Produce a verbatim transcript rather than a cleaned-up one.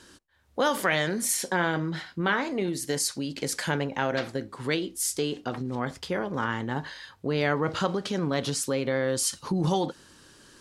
Well, friends, um, my news this week is coming out of the great state of North Carolina, where Republican legislators who hold